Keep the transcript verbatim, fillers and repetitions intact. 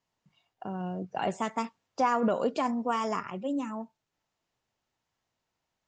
ờ, gọi sao ta, trao đổi tranh qua lại với nhau.